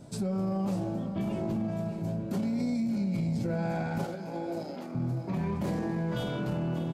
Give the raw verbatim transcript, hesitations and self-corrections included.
So please drive.